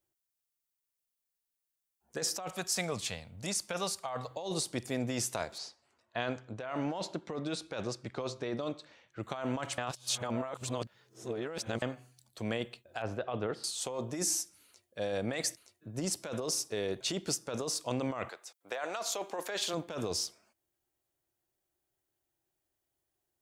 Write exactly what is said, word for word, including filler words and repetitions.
Let's start with single chain. These pedals are the oldest between these types. And they are mostly produced pedals because they don't require much mass to make as the others. So this uh, makes these pedals uh, cheapest pedals on the market. They are not so professional pedals.